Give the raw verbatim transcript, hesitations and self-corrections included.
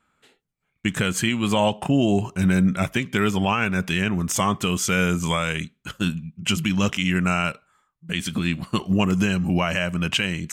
because he was all cool. And then I think there is a line at the end when Santos says, like, just be lucky you're not basically one of them who I have in the chains.